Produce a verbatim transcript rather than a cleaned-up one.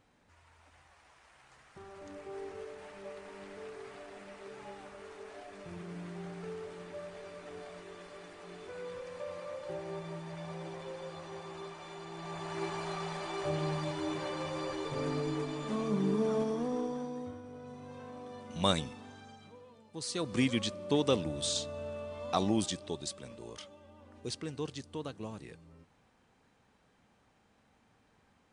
Mãe, você é o brilho de toda luz, a luz de todo esplendor, o esplendor de toda glória.